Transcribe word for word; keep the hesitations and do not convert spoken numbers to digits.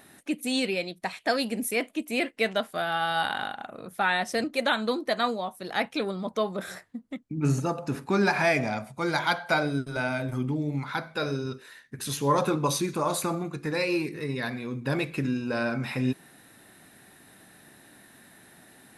كتير يعني، بتحتوي جنسيات كتير كده، ف... فعشان كده عندهم تنوع في الأكل والمطابخ. بالظبط، في كل حاجة، في كل، حتى ال- الهدوم، حتى الاكسسوارات البسيطة أصلا ممكن تلاقي يعني قدامك المحلات